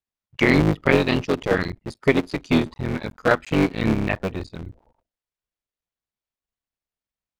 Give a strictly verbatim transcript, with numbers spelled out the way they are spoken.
During his presidential term, his critics accused him of corruption and nepotism.